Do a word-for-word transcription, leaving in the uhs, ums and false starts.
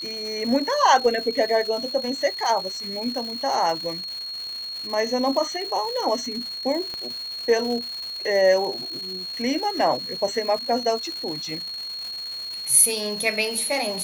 E muita água, né? Porque a garganta também secava, assim, muita, muita água. Mas eu não passei mal, não, assim, por, pelo é, o, o clima, não. Eu passei mal por causa da altitude. Sim, que é bem diferente.